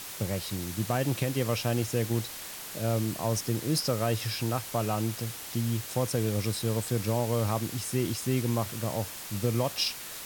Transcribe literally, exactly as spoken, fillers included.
brechen. Die beiden kennt ihr wahrscheinlich sehr gut ähm, aus dem österreichischen Nachbarland. Die Vorzeigeregisseure für Genre haben Ich sehe, ich sehe gemacht oder auch The Lodge.